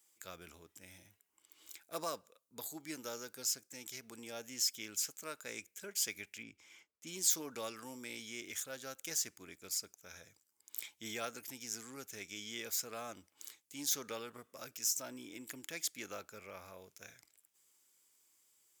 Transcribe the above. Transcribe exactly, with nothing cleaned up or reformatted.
قابل ہوتے ہیں۔ اب آپ بخوبی اندازہ کر سکتے ہیں کہ بنیادی اسکیل سترہ کا ایک تھرڈ سیکرٹری تین سو ڈالروں میں یہ اخراجات کیسے پورے کر سکتا ہے؟ یہ یاد رکھنے کی ضرورت ہے کہ یہ افسران تین سو ڈالر پر پاکستانی انکم ٹیکس بھی ادا کر رہا ہوتا ہے۔